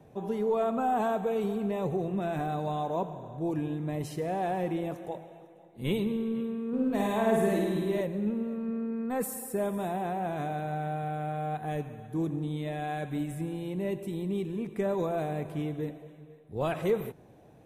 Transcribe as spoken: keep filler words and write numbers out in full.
وما بينهما ورب المشارق إنا زينا السماء الدنيا بزينة الكواكب وحفظ